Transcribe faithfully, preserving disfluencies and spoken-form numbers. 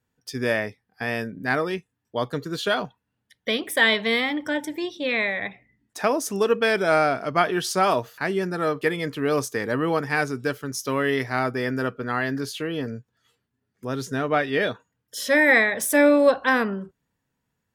today. And Natalie, welcome to the show. Thanks, Ivan. Glad to be here. Tell us a little bit uh, about yourself, how you ended up getting into real estate. Everyone has a different story, how they ended up in our industry, and let us know about you. Sure. So um,